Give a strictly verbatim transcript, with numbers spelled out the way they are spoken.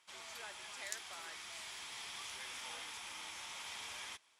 I'd be terrified.